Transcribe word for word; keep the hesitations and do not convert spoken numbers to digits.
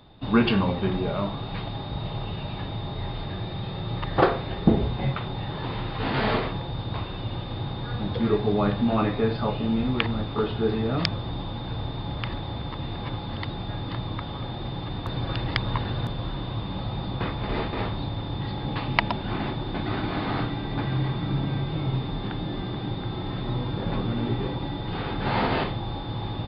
Original video. My beautiful wife Monica is helping me with my first video.